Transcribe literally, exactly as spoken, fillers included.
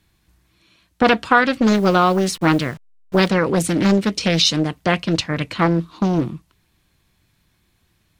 But a part of me will always wonder whether it was an invitation that beckoned her to come home.